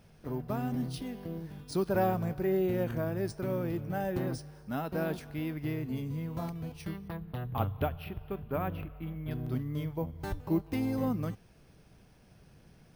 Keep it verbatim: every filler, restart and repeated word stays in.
Рубаночек, с утра мы приехали строить навес на дачу к Евгению Ивановичу. А дачи-то дачи и нет у него, купил он